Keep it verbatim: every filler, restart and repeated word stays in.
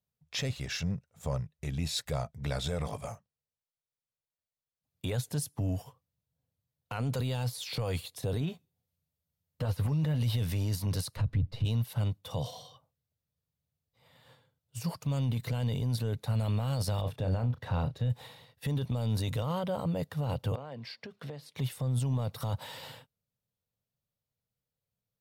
Tschechischen von Eliska Glaserowa. Erstes Buch Andreas Scheuchzeri, das wunderliche Wesen des Kapitän van Toch. Sucht man die kleine Insel Tanamasa auf der Landkarte, findet man sie gerade am Äquator, ein Stück westlich von Sumatra,